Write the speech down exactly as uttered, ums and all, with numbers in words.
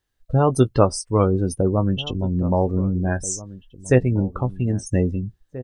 Clouds of dust rose as they rummaged among the mouldering mass, setting them coughing and sneezing.